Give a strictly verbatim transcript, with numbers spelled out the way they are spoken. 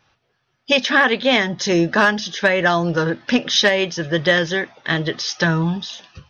He tried again to concentrate on the pink shades of the desert and its stones.